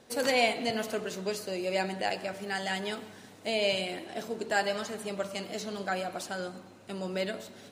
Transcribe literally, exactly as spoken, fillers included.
De, de nuestro presupuesto y obviamente de aquí a final de año eh, ejecutaremos el cien por ciento. Eso nunca había pasado en bomberos